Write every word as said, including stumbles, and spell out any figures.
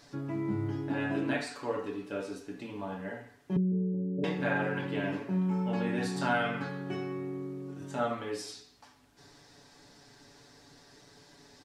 And the next chord that he does is the D minor. Same pattern again, only this time the thumb is